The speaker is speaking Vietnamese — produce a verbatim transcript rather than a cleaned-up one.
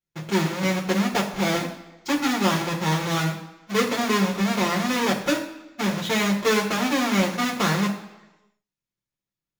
thường mang tính tập thể, chứ không gọi là họ gọi. Lý Tĩnh Đường cũng đã ngay lập tức nhận ra cô phóng viên này không phải là